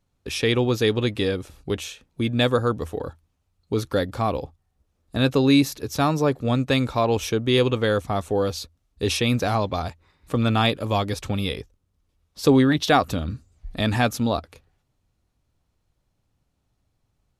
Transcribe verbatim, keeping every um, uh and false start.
that Shadle was able to give, which we'd never heard before, was Greg Cottle. And at the least, it sounds like one thing Cottle should be able to verify for us is Shane's alibi from the night of August twenty-eighth. So we reached out to him and had some luck.